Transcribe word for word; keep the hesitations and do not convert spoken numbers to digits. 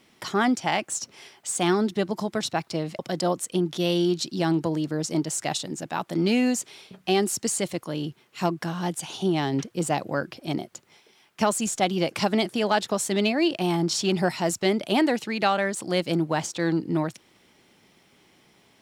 context, sound biblical perspective, adults engage young believers in discussions about the news and specifically how God's hand is at work in it. Kelsey studied at Covenant Theological Seminary, and she and her husband and their three daughters live in Western North